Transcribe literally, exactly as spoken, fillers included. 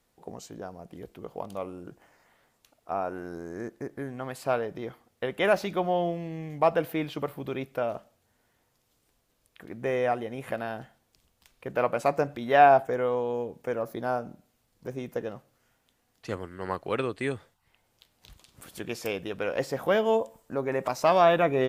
¿Cómo se llama, tío? Estuve jugando al... al... No me sale, tío. El que era así como un Battlefield super futurista de alienígenas, que te lo pensaste en pillar, pero, pero al final decidiste que no. Tío, pues no me acuerdo, tío. Pues yo qué sé, tío, pero ese juego lo que le pasaba era que